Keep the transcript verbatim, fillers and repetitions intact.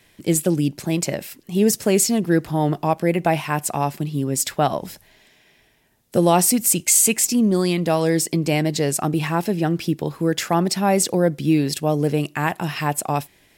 is the lead plaintiff. He was placed in a group home operated by Hats Off when he was twelve. The lawsuit seeks sixty million dollars in damages on behalf of young people who were traumatized or abused while living at a Hats Off.